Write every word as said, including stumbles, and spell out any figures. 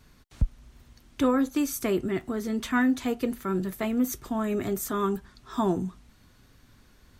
Dorothy's statement was in turn taken from the famous poem and song Home.